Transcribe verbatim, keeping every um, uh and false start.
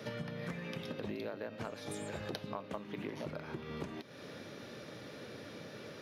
Jadi kalian harus nonton videonya.